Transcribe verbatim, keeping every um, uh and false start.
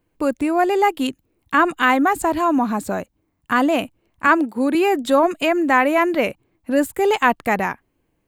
ᱯᱟᱹᱛᱭᱟᱹᱣᱟᱞᱮ ᱞᱟᱹᱜᱤᱫ ᱟᱢ ᱟᱭᱢᱟ ᱥᱟᱨᱦᱟᱣ ᱢᱚᱦᱟᱥᱚᱭ ᱾ ᱟᱞᱮ ᱟᱢ ᱜᱷᱩᱨᱤᱭᱟᱹ ᱡᱚᱢ ᱮᱢ ᱫᱟᱲᱮᱭᱟᱱ ᱨᱮ ᱨᱟᱹᱥᱠᱟᱹ ᱞᱮ ᱟᱴᱠᱟᱨᱟ ᱾